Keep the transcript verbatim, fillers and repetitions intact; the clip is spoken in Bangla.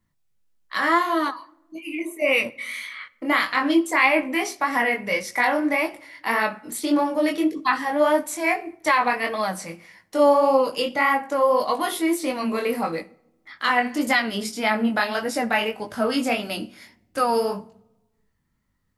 আহ ঠিক আছে। না, আমি চায়ের দেশ পাহাড়ের দেশ, কারণ দেখ, আহ, শ্রীমঙ্গলে কিন্তু পাহাড়ও আছে, চা বাগানও আছে। তো এটা তো অবশ্যই শ্রীমঙ্গলই হবে। আর তুই জানিস যে আমি বাংলাদেশের বাইরে কোথাওই যাই নাই। তো